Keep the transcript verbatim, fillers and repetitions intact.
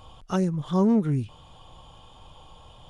I am hungry.